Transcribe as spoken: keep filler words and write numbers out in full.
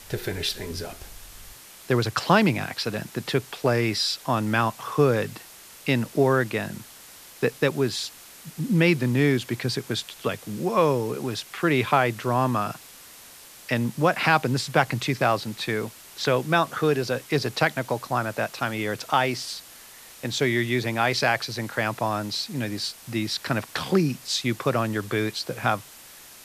to finish things up. There was a climbing accident that took place on Mount Hood in Oregon that, that was made the news because it was like, whoa, it was pretty high drama. And what happened, this is back in two thousand two. So Mount Hood is a is a technical climb at that time of year. It's ice. And so you're using ice axes and crampons, you know, these these kind of cleats you put on your boots that have